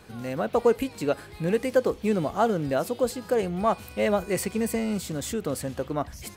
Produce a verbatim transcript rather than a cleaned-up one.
ね、まあ、やっぱこれピッチが濡れていたというのもあるんで、あそこしっかり、まあえーまあ、関根選手のシュートの選択、まあ、